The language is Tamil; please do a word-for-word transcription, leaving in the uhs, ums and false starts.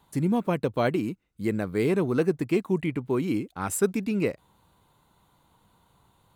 சினிமா பாட்ட பாடி என்ன வேற உலகத்துக்கே கூட்டிட்டு போயி அசத்திட்டீங்க.